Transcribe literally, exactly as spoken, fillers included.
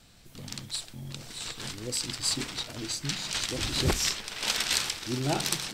Das interessiert mich alles nicht. Ich werde mich jetzt die Nacken